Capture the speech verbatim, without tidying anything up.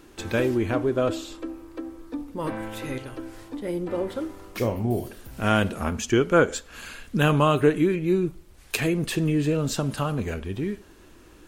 Today we have with us Margaret Taylor, Jane Bolton, John Ward, and I'm Stuart Burks. Now, Margaret, you, you came to New Zealand some time ago, did you?